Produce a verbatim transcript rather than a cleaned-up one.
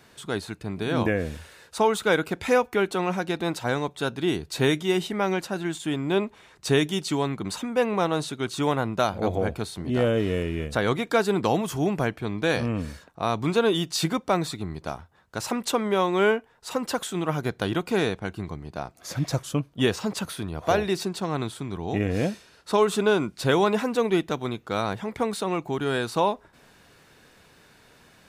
수가 있을 텐데요. 네. 서울시가 이렇게 폐업 결정을 하게 된 자영업자들이 재기의 희망을 찾을 수 있는 재기 지원금 삼백만 원씩을 지원한다라고 어허. 밝혔습니다. 예, 예, 예. 자, 여기까지는 너무 좋은 발표인데 음. 아, 문제는 이 지급 방식입니다. 그러니까 삼천 명을 선착순으로 하겠다 이렇게 밝힌 겁니다. 선착순? 예, 선착순이요. 빨리 신청하는 순으로. 예. 서울시는 재원이 한정돼 있다 보니까 형평성을 고려해서